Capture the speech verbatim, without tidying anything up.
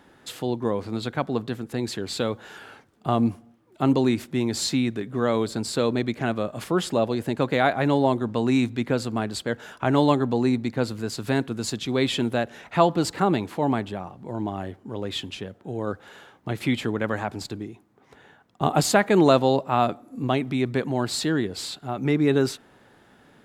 full growth. And there's a couple of different things here. So um, unbelief being a seed that grows. And so maybe kind of a, a first level, you think, okay, I, I no longer believe because of my despair. I no longer believe because of this event or the situation that help is coming for my job or my relationship or my future, whatever it happens to be. Uh, a second level uh, might be a bit more serious. Uh, maybe it is